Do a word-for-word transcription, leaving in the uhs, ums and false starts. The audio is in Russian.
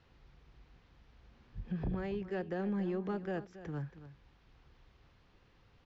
мои года мое богатство